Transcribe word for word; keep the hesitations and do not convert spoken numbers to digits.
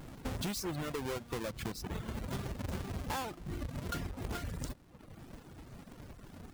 Juice is another word for electricity. Oh.